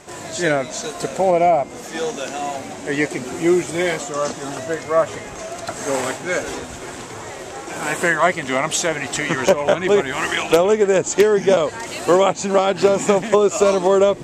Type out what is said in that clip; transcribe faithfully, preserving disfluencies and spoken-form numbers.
you know, to pull it up, feel the helm. You can use this, or if you're in a big rush, you can go like this. And I figure I can do it. I'm seventy-two years old. Anybody want to be able to? Now look at this. Here we go. We're watching Ron Johnstone pull his centerboard up.